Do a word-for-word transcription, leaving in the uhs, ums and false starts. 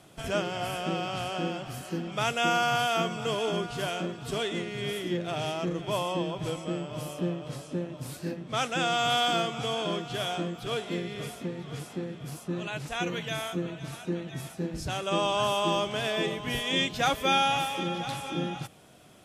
منم نوکر توی ارباب من منم نوکر توی بلندتر بگم سلام ای بی کفن